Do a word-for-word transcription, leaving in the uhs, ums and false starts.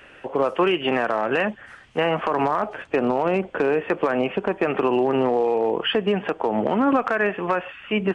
Procuraturii Generale ne-a informat pe noi că se planifică pentru luni o ședință comună la care va fi